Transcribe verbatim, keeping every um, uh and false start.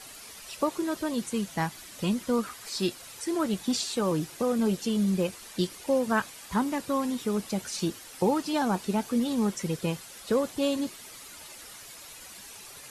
帰国の途に就いた遣唐副使、津森吉祥一行の一員で、一行が丹羅島に漂着し、王子屋は吉楽人を連れて、朝廷に